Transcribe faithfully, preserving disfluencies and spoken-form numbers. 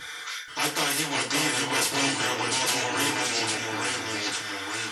I thought he would be there with me, there was no rain.